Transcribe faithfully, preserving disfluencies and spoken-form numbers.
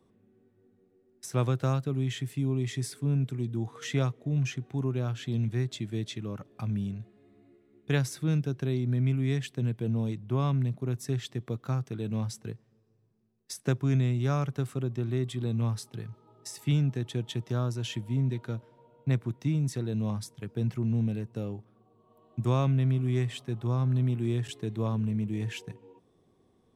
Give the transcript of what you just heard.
Slavă Tatălui și Fiului și Sfântului Duh, și acum și pururea și în vecii vecilor. Amin. Preasfântă Treime, miluiește-ne pe noi, Doamne, curățește păcatele noastre. Stăpâne, iartă fără de legile noastre. Sfinte, cercetează și vindecă neputințele noastre pentru numele Tău. Doamne, miluiește, Doamne, miluiește, Doamne, miluiește.